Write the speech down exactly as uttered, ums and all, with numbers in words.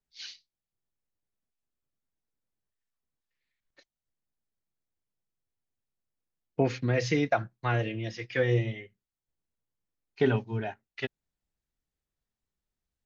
Uf, Messi, tam- madre mía, si es que qué locura.